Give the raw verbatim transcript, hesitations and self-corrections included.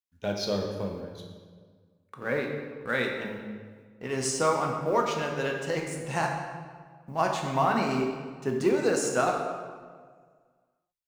That's our fundraiser. Great, great, and it is so unfortunate that it takes that much money to do this stuff.